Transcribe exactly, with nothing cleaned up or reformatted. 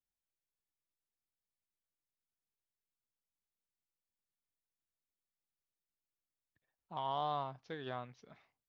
啊，这个样子。